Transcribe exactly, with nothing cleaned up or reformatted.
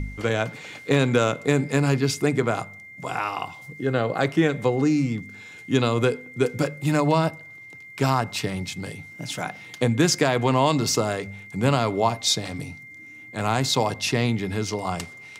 that. And, uh, and, and I just think about, wow, you know, I can't believe, you know, that, that, but you know what? God changed me. That's right. And this guy went on to say, and then I watched Sammy, and I saw a change in his life.